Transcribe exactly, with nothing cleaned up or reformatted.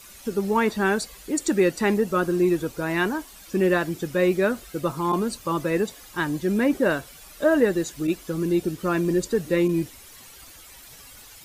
At the White House is to be attended by the leaders of Guyana, Trinidad and Tobago, the Bahamas, Barbados and Jamaica. Earlier this week, Dominican Prime Minister Dame